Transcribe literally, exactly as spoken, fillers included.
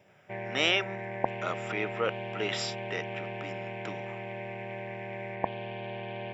Name a favorite place that you've been to.